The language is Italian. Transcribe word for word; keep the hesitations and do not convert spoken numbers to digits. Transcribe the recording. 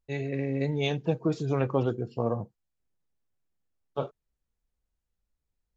E niente, queste sono le cose che farò.